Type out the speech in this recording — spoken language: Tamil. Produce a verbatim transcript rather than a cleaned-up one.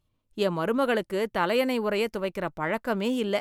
என் மருமகளுக்கு தலையணை உறைய துவைக்கிற பழக்கமே இல்ல.